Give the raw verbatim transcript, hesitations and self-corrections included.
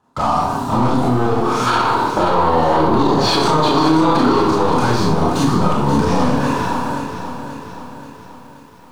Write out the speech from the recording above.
あまりこうあの出産直前になってくると体重も大きくなるので、